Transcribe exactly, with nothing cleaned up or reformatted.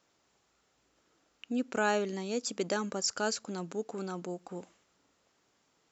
неправильно я тебе дам подсказку на букву на букву